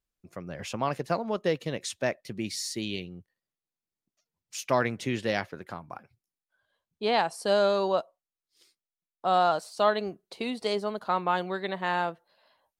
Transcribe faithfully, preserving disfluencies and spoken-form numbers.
from there. So, Monica, tell them what they can expect to be seeing starting Tuesday after the combine. Yeah, so uh, starting Tuesdays on the combine, we're going to have